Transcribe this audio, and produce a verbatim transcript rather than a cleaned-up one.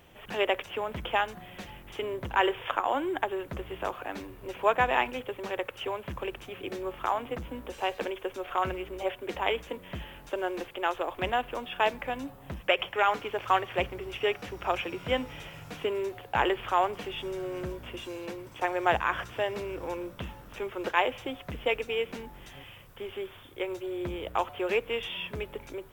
Redaktionskern sind alles Frauen, also das ist auch ähm, eine Vorgabe eigentlich, dass im Redaktionskollektiv eben nur Frauen sitzen. Das heißt aber nicht, dass nur Frauen an diesen Heften beteiligt sind, sondern dass genauso auch Männer für uns schreiben können. Background dieser Frauen ist vielleicht ein bisschen schwierig zu pauschalisieren, sind alles Frauen zwischen, zwischen sagen wir mal, achtzehn und fünfunddreißig bisher gewesen, die sich irgendwie auch theoretisch mit, mit